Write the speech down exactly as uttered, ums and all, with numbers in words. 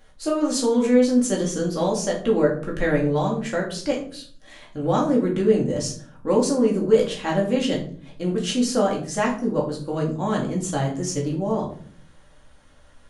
So the soldiers and citizens all set to work preparing long, sharp sticks. And while they were doing this, Rosalie the witch had a vision in which she saw exactly what was going on inside the city wall.